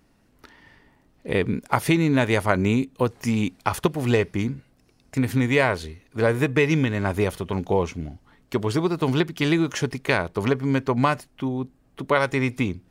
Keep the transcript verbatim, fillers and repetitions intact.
ε, αφήνει να διαφανεί ότι αυτό που βλέπει την ευνηδιάζει. Δηλαδή δεν περίμενε να δει αυτόν τον κόσμο και οπωσδήποτε τον βλέπει και λίγο εξωτικά. Το βλέπει με το μάτι του, του παρατηρητή.